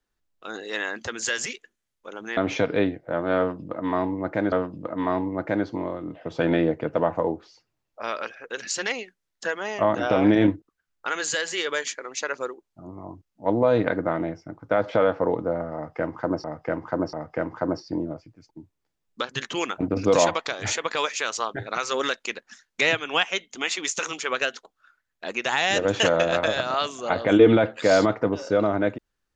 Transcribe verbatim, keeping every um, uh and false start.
آه، يعني انت من الزقازيق ولا منين؟ أنا مش شرقية يعني، م- مكان م- مكان اسمه الحسينية كده تبع فاقوس. آه الح- الحسينيه. تمام اه انت ده. منين؟ انا من الزقازيق يا باشا، انا مش عارف اروح. آه. والله أجدع ناس، أنا كنت قاعد في شارع فاروق ده كام خمس كام خمس كام خمس سنين ولا ست سنين. بهدلتونا. عند انت الزراعة. شبكه الشبكه وحشه يا صاحبي، انا عايز اقول لك كده. جايه من واحد ماشي بيستخدم شبكاتكم يا يا جدعان. باشا، اهزر اهزر. هكلم لك مكتب الصيانة هناك